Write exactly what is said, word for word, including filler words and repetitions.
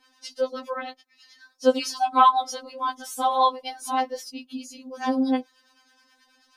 to deliver it. So these are the problems that we want to solve inside the speakeasy. What I want